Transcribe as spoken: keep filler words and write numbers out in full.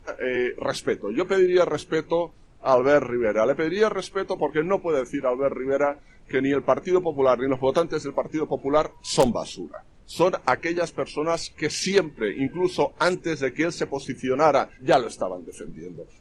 eh, respeto. Yo pediría respeto a Albert Rivera. Le pediría respeto porque no puede decir Albert Rivera que ni el Partido Popular ni los votantes del Partido Popular son basura. Son aquellas personas que siempre, incluso antes de que él se posicionara, ya lo estaban defendiendo.